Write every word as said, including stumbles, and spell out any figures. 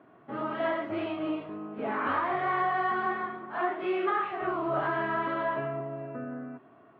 على أرض محروقة